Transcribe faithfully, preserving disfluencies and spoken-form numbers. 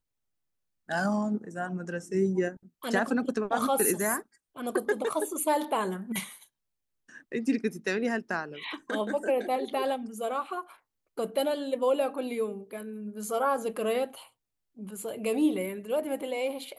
اه الإذاعة المدرسية. انت انا عارفة كنت أنا كنت بعمل في الإذاعة؟ تخصص انا كنت تخصص هل تعلم. انت اللي كنت بتعملي هل تعلم. اه فكرة هل تعلم بصراحة. كنت انا اللي بقولها كل يوم، كان بصراحة ذكريات بص... جميلة يعني، دلوقتي ما تلاقيهاش